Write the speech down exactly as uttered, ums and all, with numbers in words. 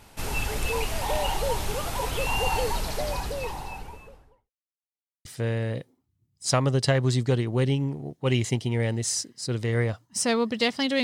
For some of the tables you've got at your wedding, what are you thinking around this sort of area? So we'll be definitely doing